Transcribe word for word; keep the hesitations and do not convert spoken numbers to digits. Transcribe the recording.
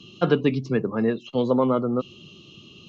bayağıdır da gitmedim. Hani son zamanlarda nasıl